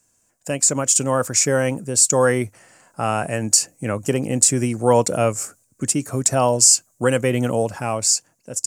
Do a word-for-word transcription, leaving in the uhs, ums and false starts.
Thanks so much to Nora for sharing this story uh, and, you know, getting into the world of boutique hotels, renovating an old house. That's